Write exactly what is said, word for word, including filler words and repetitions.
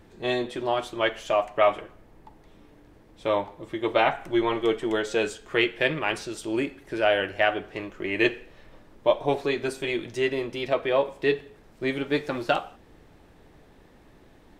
and to launch the Microsoft browser. So if we go back, we want to go to where it says create pin. Mine says delete because I already have a pin created. But hopefully this video did indeed help you out. If it did, leave it a big thumbs up.